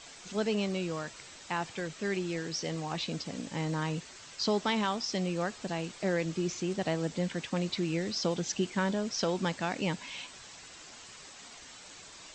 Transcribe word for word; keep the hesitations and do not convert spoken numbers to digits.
was living in New York after thirty years in Washington, and I sold my house in New York that I, or in D C that I lived in for twenty-two years, sold a ski condo, sold my car, you know.